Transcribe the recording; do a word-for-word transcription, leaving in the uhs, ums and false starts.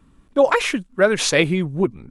No, I should rather say he wouldn't.